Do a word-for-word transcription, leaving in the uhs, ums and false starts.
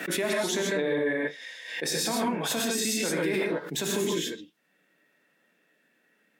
halvfjerds procent af, af sæsonen, og så til sidst, når det gælder, så fryser de.